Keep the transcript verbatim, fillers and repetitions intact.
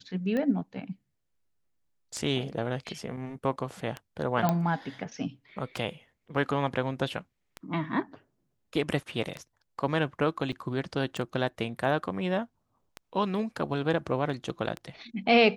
Street vive, no te Sí, la verdad es que sí, un poco fea, pero bueno, traumática, sí. ok. Voy con una pregunta yo. Ajá. ¿Qué prefieres? ¿Comer brócoli cubierto de chocolate en cada comida o nunca volver a probar el chocolate? Eh,